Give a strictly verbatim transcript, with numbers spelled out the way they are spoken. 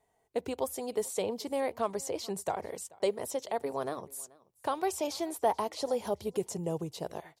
If people send you the same generic conversation starters, they message everyone else. Conversations that actually help you get to know each other.